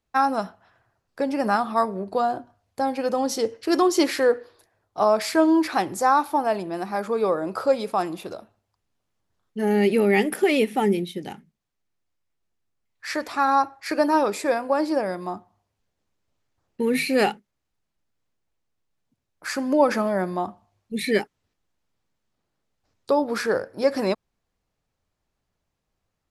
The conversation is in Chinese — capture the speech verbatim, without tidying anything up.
他呢，跟这个男孩儿无关，但是这个东西，这个东西是，呃，生产家放在里面的，还是说有人刻意放进去的？呃，有人刻意放进去的。是他是跟他有血缘关系的人吗？不是，是陌生人吗？不是，都不是，也肯定